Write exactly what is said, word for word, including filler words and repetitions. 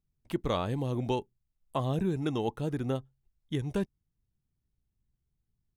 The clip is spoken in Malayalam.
ക്ക് പ്രായമാകുമ്പോ ആരും എന്നെ നോക്കാതിരുന്നാ എന്താ